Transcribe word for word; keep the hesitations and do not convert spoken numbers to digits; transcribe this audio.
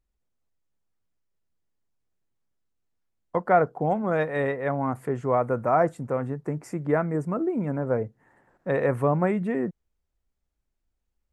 Ô, cara, como é, é, é uma feijoada diet, então a gente tem que seguir a mesma linha, né, velho? É, é, vamos aí de